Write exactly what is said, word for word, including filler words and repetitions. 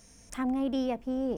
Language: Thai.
ทำไงดีอะพี่